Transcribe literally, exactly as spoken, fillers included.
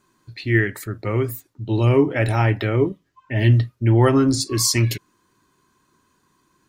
Appeared for both "Blow at High Dough" and "New Orleans Is Sinking".